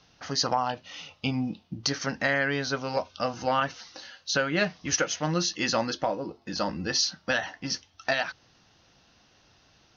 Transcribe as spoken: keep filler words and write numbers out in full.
survive in different areas of of life. So yeah, your Streptospondylus is on this part of the, is on this uh, is uh,